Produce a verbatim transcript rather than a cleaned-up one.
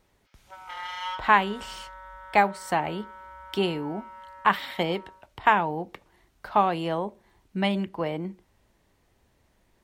Paill, gawsau, giw, achub, pawb, coil, meingwyn.